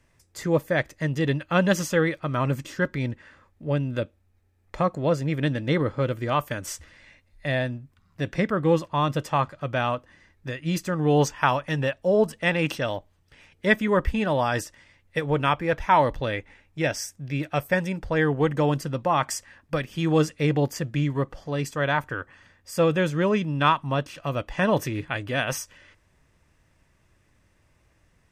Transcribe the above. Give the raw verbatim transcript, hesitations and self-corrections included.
to effect and did an unnecessary amount of tripping when the puck wasn't even in the neighborhood of the offense. And the paper goes on to talk about the Eastern rules, how in the old N H L, if you were penalized, it would not be a power play. Yes, the offending player would go into the box, but he was able to be replaced right after. So there's really not much of a penalty, I guess.